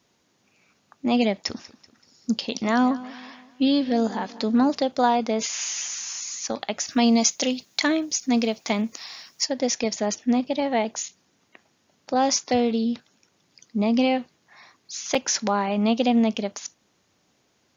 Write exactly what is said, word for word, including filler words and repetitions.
negative two. Okay, now we will have to multiply this. So x minus three times negative ten. So this gives us negative x plus thirty, negative six y, negative negative